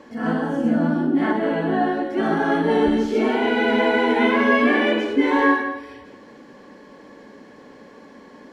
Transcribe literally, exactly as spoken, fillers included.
'Cause you're never gonna change now.